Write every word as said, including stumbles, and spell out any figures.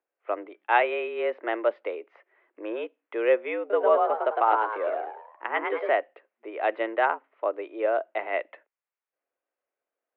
from the I A E A member states meet to review the work of the past year and to set the agenda for the year ahead.